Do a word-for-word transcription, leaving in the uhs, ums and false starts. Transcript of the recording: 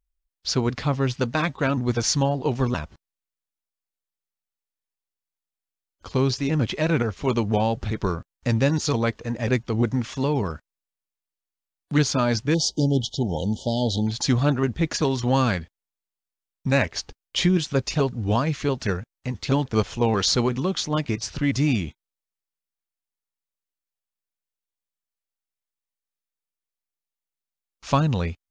so it covers the background with a small overlap. Close the image editor for the wallpaper, and then select and edit the wooden floor. Resize this image to one thousand two hundred pixels wide. Next, choose the Tilt Y filter, and tilt the floor so it looks like it's three D. Finally,